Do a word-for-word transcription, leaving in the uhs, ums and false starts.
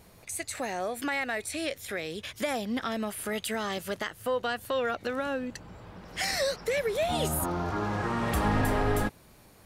At twelve, my M O T at three, then I'm off for a drive with that four by four up the road. There he is!